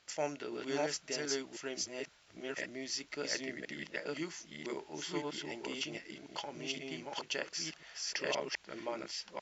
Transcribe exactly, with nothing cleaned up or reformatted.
From the most dance frames musical activity, the youth will also be engaging in community projects throughout the months.